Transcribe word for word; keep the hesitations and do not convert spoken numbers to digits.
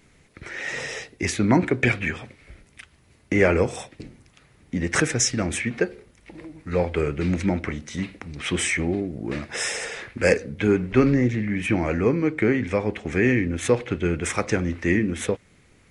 Et ce manque perdure. Et alors, il est très facile ensuite, lors de, de mouvements politiques ou sociaux, ou, euh, ben, de donner l'illusion à l'homme qu'il va retrouver une sorte de, de fraternité, une sorte